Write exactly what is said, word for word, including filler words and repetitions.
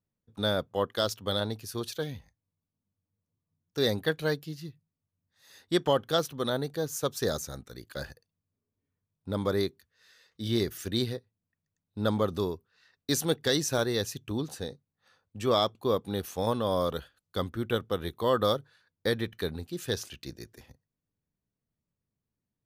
اپنا پوڈکاسٹ بنانے کی سوچ رہے ہیں تو اینکر ٹرائی کیجیے۔ یہ پوڈکاسٹ بنانے کا سب سے آسان طریقہ ہے۔ نمبر ایک، یہ فری ہے۔ نمبر دو، اس میں کئی سارے ایسے ٹولز ہیں جو آپ کو اپنے فون اور کمپیوٹر پر ریکارڈ اور ایڈٹ کرنے کی فیسلٹی دیتے ہیں۔